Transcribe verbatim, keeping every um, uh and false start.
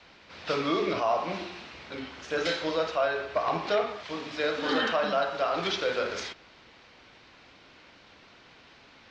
Vermögen haben, ein sehr, sehr großer Teil Beamter und ein sehr großer Teil leitender Angestellter ist.